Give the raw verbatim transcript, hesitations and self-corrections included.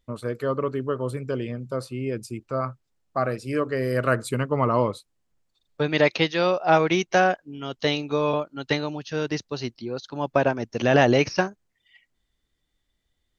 No sé qué otro tipo de cosa inteligente así exista parecido que reaccione como la voz. Pues mira que yo ahorita no tengo, no tengo muchos dispositivos como para meterle a la Alexa,